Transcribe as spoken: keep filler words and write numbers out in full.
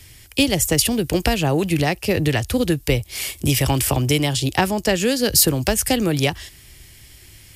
et la station de pompage à eau du lac de la Tour de Paix. Différentes formes d'énergie avantageuses selon Pascal Molia,